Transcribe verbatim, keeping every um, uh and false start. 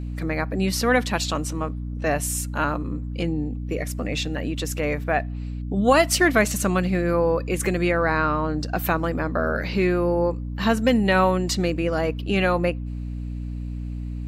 coming up. And you sort of touched on some of this um, in the explanation that you just gave, but what's your advice to someone who is going to be around a family member who has been known to maybe like, you know, make